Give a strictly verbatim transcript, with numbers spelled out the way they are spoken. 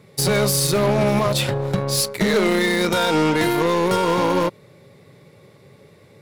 It's so much scarier than before.